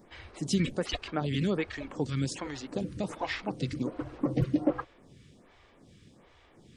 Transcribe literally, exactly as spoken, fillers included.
C'était Patrick Marivino avec une programmation musicale pas franchement techno.